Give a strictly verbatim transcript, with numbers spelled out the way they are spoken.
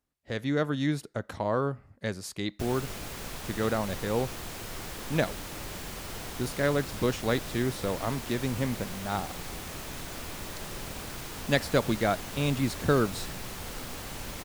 Have you ever used a car as a skateboard to go down a hill? No. This guy likes Busch Light too, so I'm giving him the nod. Next up, we got Angie's Curves.